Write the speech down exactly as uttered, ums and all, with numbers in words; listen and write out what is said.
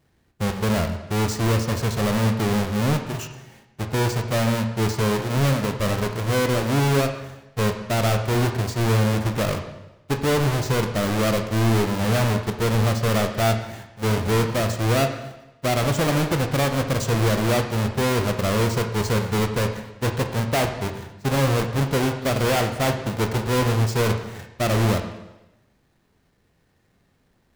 ordenar. Yo decía hace solamente unos minutos, ustedes están pues, uniendo para recoger ayuda eh, para aquellos que han sido identificados. ¿Qué podemos hacer para ayudar aquí en Miami? ¿Qué podemos hacer acá desde esta ciudad? Para no solamente mostrar nuestra solidaridad con ustedes a través pues, de, este, de estos contactos, sino desde el punto de vista real, fáctico, ¿qué podemos hacer para ayudar?